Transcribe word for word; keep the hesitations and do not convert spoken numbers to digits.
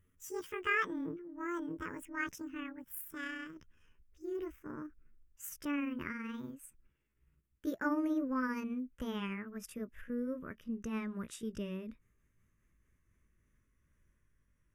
She had forgotten one that was watching her with sad, beautiful, stern eyes. The only one there was to approve or condemn what she did.